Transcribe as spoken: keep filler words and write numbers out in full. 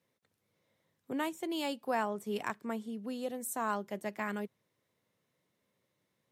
Wnaethon ni ei gweld hi ac mae hi wir yn sâl gydag annoedd.